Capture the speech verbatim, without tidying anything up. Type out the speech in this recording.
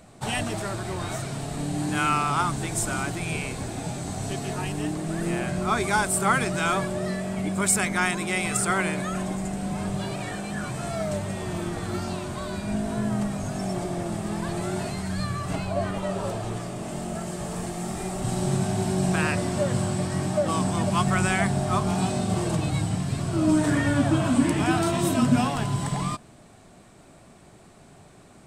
Can you driver doors? No, I don't think so. I think he... Get behind it? Yeah. Oh, he got it started, though. He pushed that guy into getting it started. Back. Little, little bumper there. Oh. Wow, she's still going.